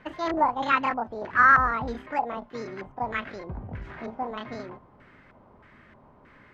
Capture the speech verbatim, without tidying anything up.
Okay, look, I got double feed. Ah, oh, he split my feed. He split my feed. He split my feed.